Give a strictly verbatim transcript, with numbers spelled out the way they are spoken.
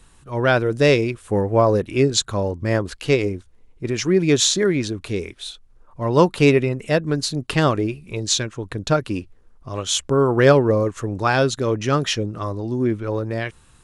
or rather they, for while it is called Mammoth Cave, it is really a series of caves, are located in Edmonson County in central Kentucky on a spur railroad from Glasgow Junction on the Louisville and Nashville.